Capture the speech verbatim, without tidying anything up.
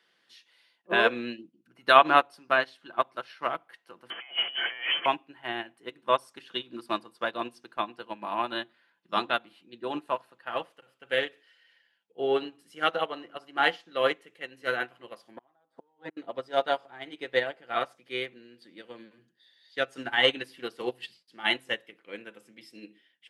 Mhm. Ähm, die Dame hat zum Beispiel Atlas Shrugged oder Fountainhead, irgendwas geschrieben. Das waren so zwei ganz bekannte Romane. Die waren, glaube ich, millionenfach verkauft auf der Welt. Und sie hat aber, also die meisten Leute kennen sie halt einfach nur als Romanautorin, aber sie hat auch einige Werke rausgegeben zu ihrem, sie hat so ein eigenes philosophisches Mindset gegründet, das ein bisschen